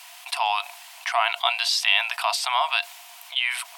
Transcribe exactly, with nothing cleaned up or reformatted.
to try and understand the customer, but you've